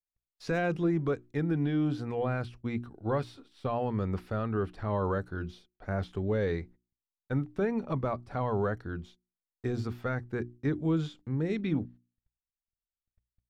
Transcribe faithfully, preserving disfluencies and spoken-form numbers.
Sadly, but in the news in the last week, Russ Solomon, the founder of Tower Records, passed away. And the thing about Tower Records is the fact that it was maybe